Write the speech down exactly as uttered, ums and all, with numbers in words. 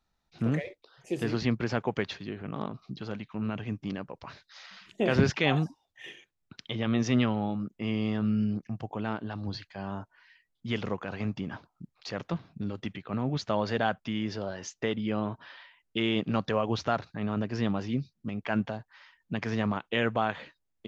¿Mm? Ok, sí, De eso sí. siempre saco pecho. Yo dije, no, yo salí con una argentina, papá. El caso es que mm, ella me enseñó eh, mm, un poco la, la música y el rock argentina, ¿cierto? Lo típico, ¿no? Gustavo Cerati, Soda Stereo, eh, no te va a gustar, hay una banda que se llama así, me encanta, una que se llama Airbag,